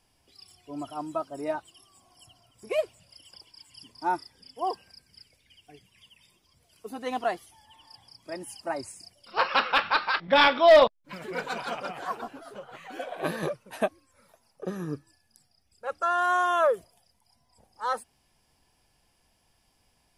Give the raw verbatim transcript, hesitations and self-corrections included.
Kung makaambak ka diya. Sige. Ah. Oh. Ay. Uso tayo nga price. French fries. Gago! Better! As